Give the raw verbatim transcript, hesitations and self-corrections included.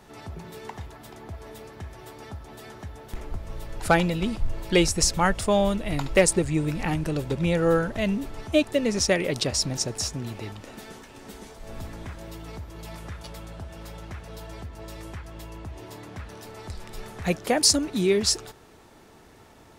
Finally, place the smartphone and test the viewing angle of the mirror and make the necessary adjustments as needed. I kept some ears